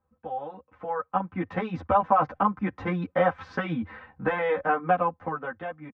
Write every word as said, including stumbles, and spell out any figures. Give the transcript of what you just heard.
Ball for amputees. Belfast Amputee F C. They uh, met up for their debut.